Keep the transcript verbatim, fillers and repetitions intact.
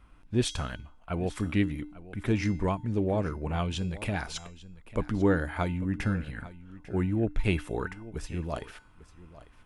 This time I will forgive you, because you brought me the water when I was in the cask. But beware how you return here, or you will pay for it with your life.